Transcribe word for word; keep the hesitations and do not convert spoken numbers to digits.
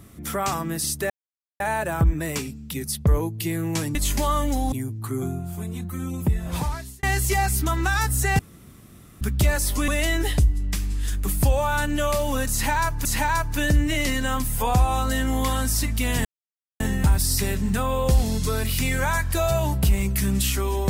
promise that that I make gets broken when which one will you groove? When you groove, your heart says yes, my mind says, but guess we win. Before I know what's hap happening, I'm falling once again. I said no, but here I go, can't control